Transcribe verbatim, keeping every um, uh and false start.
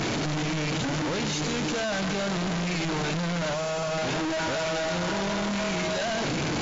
واشتكى قلبي ولا فأمرني لا